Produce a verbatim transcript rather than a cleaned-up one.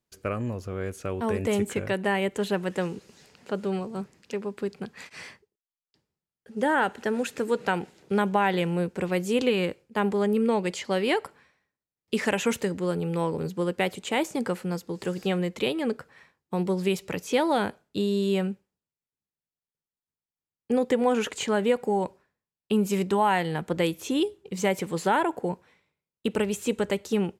Ресторан называется Аутентика. Аутентика, да, я тоже об этом подумала. Любопытно. Да, потому что вот там на Бали мы проводили, там было немного человек, и хорошо, что их было немного. У нас было пять участников, у нас был трехдневный тренинг, он был весь про тело, и ну, ты можешь к человеку индивидуально подойти, взять его за руку и провести по таким